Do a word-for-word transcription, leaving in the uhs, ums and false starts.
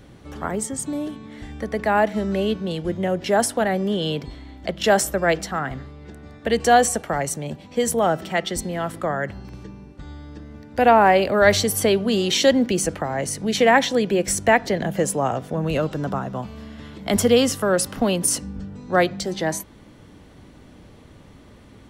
surprises me that the God who made me would know just what I need at just the right time. But it does surprise me. His love catches me off guard. But I, or I should say we, shouldn't be surprised. We should actually be expectant of his love when we open the Bible. And today's verse points right to just